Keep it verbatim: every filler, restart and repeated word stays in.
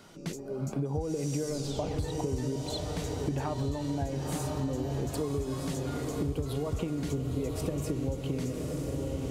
The whole endurance part, because we'd, we'd have long nights, you know, it's always, if it was walking, it would be extensive walking.